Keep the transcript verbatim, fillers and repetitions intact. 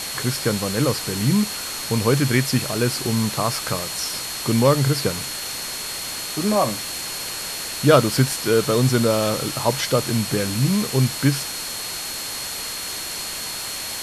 Christian Vanell aus Berlin und heute dreht sich alles um Taskcards. Guten Morgen, Christian. Guten Morgen. Ja, du sitzt äh, bei uns in der Hauptstadt in Berlin und bist